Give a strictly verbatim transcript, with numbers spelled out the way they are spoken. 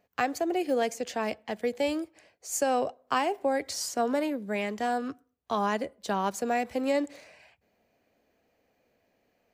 I'm somebody who likes to try everything, so I've worked so many random, odd jobs in my opinion.